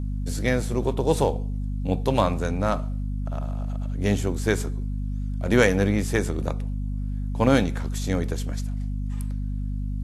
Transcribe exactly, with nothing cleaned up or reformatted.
実現することこそ最も安全な原子力政策あるいはエネルギー政策だとこのように確信をいたしました。